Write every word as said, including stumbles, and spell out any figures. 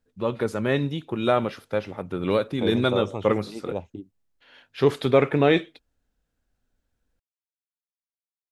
ضجة زمان دي كلها ما شفتهاش لحد دلوقتي طيب لان انت انا اصلا بتفرج شفت ايه كده؟ مسلسلات. احكي لي. شفت دارك نايت.